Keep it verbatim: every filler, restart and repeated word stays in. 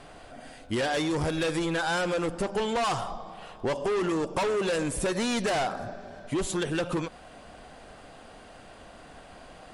يا أيها الذين آمنوا اتقوا الله وقولوا قولا سديدا يصلح لكم